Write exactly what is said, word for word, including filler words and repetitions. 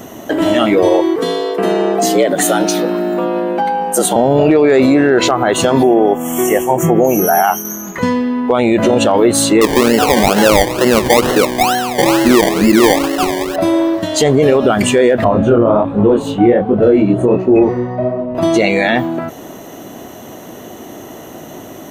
同样有企业的酸楚。自从六月一日上海宣布解封复工以来啊，关于中小微企业经营困难的纷纷高铁愈演愈烈，现金流短缺也导致了很多企业不得已做出减员、